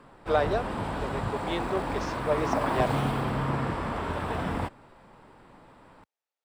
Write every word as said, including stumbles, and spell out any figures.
Playa, te recomiendo que sí vayas a bañar.